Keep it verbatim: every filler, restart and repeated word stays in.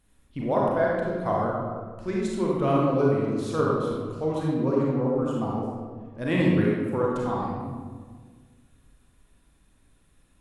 He walked back to the car, pleased to have done Olivia the service of closing William Roper's mouth, at any rate for a time.